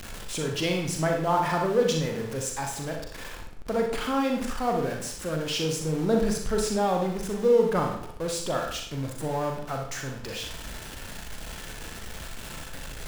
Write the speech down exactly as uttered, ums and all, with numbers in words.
Sir James might not have originated this estimate, but a kind providence furnishes the Olympus personality with a little gum or starch in the form of tradition.